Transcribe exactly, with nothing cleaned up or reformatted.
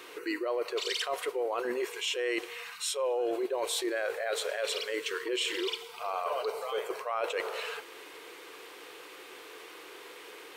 to be relatively comfortable underneath the shade. So we don't see that as a, as a major issue uh, with, with the project.